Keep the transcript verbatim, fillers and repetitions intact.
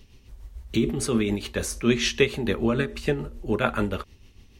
Ebenso wenig das Durchstechen der Ohrläppchen oder andere.